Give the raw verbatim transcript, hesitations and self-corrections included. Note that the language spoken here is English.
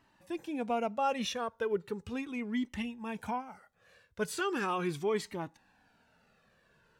thinking about a body shop that would completely repaint my car. But somehow his voice got